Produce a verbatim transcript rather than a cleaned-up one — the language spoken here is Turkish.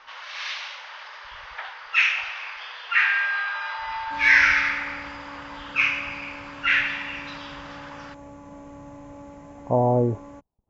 Ay.